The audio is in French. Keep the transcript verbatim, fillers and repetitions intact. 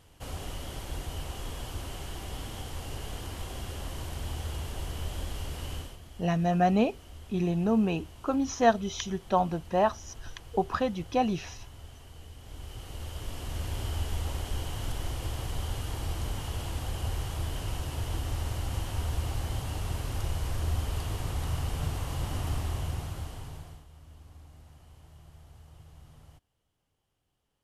La même année, il est nommé commissaire du sultan de Perse auprès du calife.